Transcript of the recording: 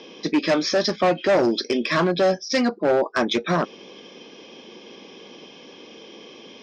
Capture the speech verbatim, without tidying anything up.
to become certified gold in Canada, Singapore and Japan.